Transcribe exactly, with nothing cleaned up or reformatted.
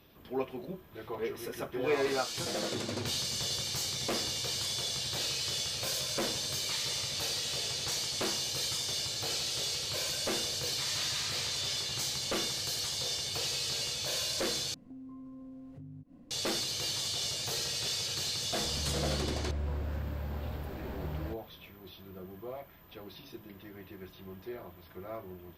pour l'autre groupe. D'accord. Ça, ça pourrait aller là. Tu as aussi cette intégrité vestimentaire, parce que là, bon,